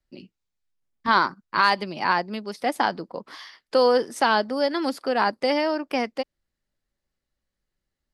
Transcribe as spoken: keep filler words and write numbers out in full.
नहीं। हाँ, आदमी आदमी पूछता है साधु को। तो साधु है ना, मुस्कुराते हैं और कहते